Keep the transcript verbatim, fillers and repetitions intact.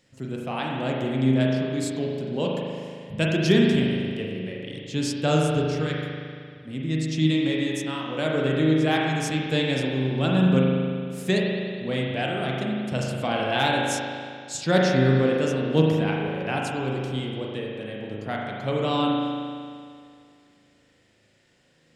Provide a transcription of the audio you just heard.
for the thigh and leg, giving you that truly sculpted look that the gym can't even give you, maybe. It just does the trick. Maybe it's cheating, maybe it's not, whatever. They do exactly the same thing as a Lululemon, but fit way better. I can testify to that. It's stretchier, but it doesn't look that way. That's really the key of what they've been able to crack the code on.